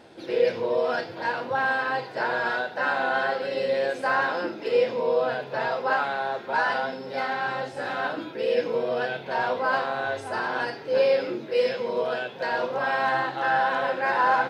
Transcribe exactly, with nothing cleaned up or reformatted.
ปิหุตตวาจาตาริสัมปิหุตตวาปัญญาสัมปิหุตตวาสัตถิมปิหุตตวาอารัม